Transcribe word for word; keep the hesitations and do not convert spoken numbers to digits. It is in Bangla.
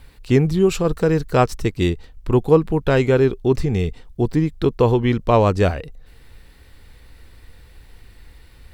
কেন্দ্রীয় সরকারের কাছ থেকে প্রকল্প টাইগারের অধীনে অতিরিক্ত তহবিল পাওয়া যায়।